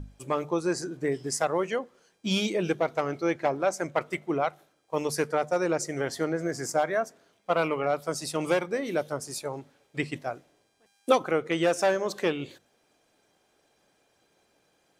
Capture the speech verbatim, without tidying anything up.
los bancos de, de desarrollo y el departamento de Caldas en particular, cuando se trata de las inversiones necesarias para lograr la transición verde y la transición digital. No, creo que ya sabemos que el,